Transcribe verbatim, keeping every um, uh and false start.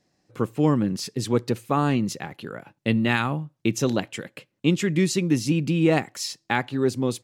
Performance is what defines Acura, and now it's electric. Introducing the Z D X, Acura's most